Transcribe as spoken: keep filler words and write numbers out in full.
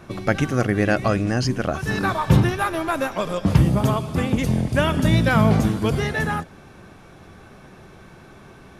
Paquita de Rivera o Ignasi Terraza.